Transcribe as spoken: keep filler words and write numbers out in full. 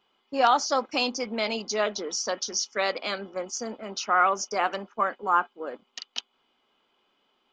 He also painted many judges, such as Fred M. Vinson and Charles Davenport Lockwood.